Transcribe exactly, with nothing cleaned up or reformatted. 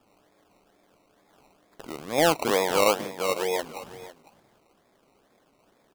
Кино «Кровавый барон».